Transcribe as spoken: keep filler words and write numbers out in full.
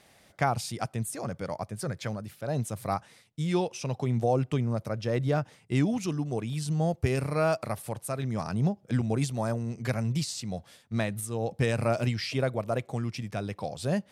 Carsi, attenzione però, attenzione, c'è una differenza fra io sono coinvolto in una tragedia e uso l'umorismo per rafforzare il mio animo. L'umorismo è un grandissimo mezzo per riuscire a guardare con lucidità le cose,